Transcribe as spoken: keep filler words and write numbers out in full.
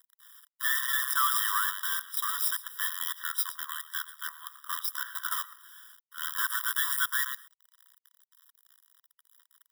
it tells you right in that sort of second page or something like that in that one post that um, uh, every the day that they